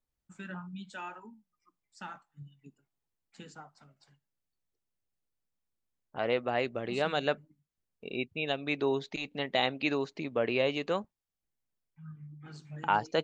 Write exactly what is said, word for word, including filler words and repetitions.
फिर हम ही चारों साथ में हैं अभी तक, छह सात साल से। अरे भाई बढ़िया, इसलिए मतलब इतनी लंबी दोस्ती, इतने टाइम की दोस्ती, बढ़िया है जी। तो हम्म, बस भाई आज यही। तक